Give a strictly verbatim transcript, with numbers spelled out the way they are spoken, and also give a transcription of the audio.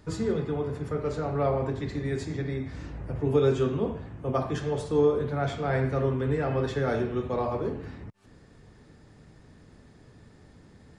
ইতিমধ্যে ফিফার কাছে আমরা আমাদের চিঠি দিয়েছি সেটি অ্যাপ্রুভালের জন্য। বাকি সমস্ত ইন্টারন্যাশনাল আইন কানুন মেনে আমাদের সেই আয়োজনগুলো করা হবে।